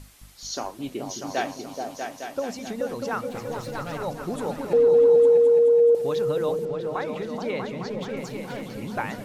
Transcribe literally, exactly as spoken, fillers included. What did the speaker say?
少一点期待。洞悉全球走向，掌握时代脉动，无所不懂。我是何荣，华语全世界全新世界视频版。